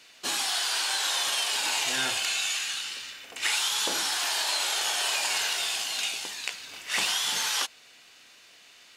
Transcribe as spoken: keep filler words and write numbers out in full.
nha.